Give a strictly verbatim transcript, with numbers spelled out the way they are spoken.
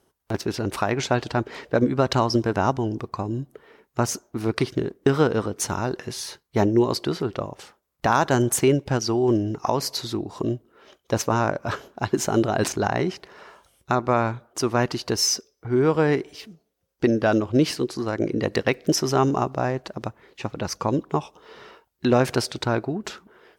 als wir es dann freigeschaltet haben. Wir haben über tausend Bewerbungen bekommen, was wirklich eine irre, irre Zahl ist. Ja, nur aus Düsseldorf. Da dann zehn Personen auszusuchen, das war alles andere als leicht. Aber soweit ich das höre, ich bin da noch nicht sozusagen in der direkten Zusammenarbeit, aber ich hoffe, das kommt noch, läuft das total gut.